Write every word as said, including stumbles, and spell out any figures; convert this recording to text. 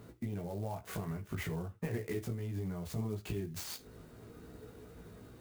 you know, a lot from it for sure. And it's amazing though. Some of those kids,